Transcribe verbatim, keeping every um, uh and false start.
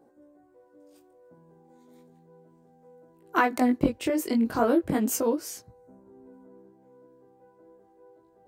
I've done pictures in colored pencils.